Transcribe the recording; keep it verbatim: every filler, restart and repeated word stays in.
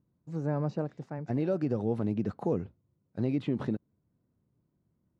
וזה ממש על הכתפיים. אני לא אגיד הרוב, אני אגיד הכל. אני אגיד שמבחינת